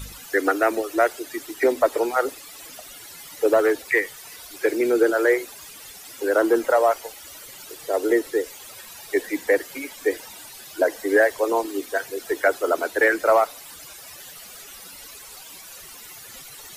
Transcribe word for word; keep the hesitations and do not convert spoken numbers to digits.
demandamos la sustitución patronal, toda vez que, en términos de la Ley Federal del Trabajo, establece que si persiste la actividad económica, en este caso la materia del trabajo,